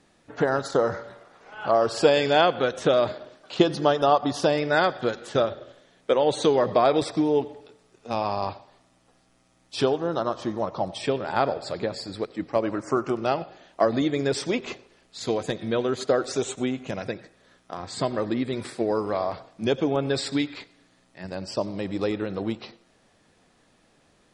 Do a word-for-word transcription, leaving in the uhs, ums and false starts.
Parents are are saying that, but uh, kids might not be saying that. But uh, but also our Bible school uh, children, I'm not sure you want to call them children, adults, I guess is what you probably refer to them now, are leaving this week. So I think Miller starts this week, and I think uh, some are leaving for uh, Nipawin this week, and then some maybe later in the week.